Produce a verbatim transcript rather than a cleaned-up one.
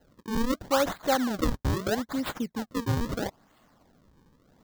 first term मध्ये टेबलची स्थिती किती आहे